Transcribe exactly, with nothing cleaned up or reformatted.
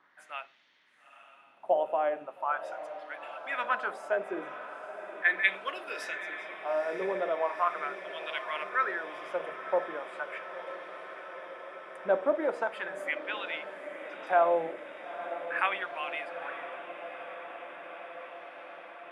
It's not qualified in the five senses, right? We have a bunch of senses, and, and one of those senses, uh, and the one that I want to talk about, the one that I brought up earlier, was the sense of proprioception. Now, proprioception is the ability to tell how your body is